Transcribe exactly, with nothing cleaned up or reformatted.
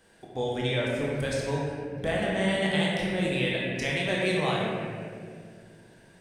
Football Video Film Festival, bannerman and comedian Danny McGinlay.